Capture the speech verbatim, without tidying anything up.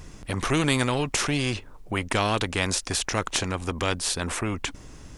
In pruning an old tree, we guard against destruction of the buds and fruit.